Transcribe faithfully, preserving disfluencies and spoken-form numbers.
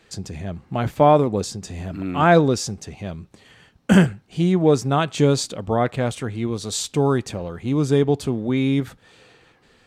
listened to him. My father listened to him. Mm. I listened to him. He was not just a broadcaster. He was a storyteller. He was able to weave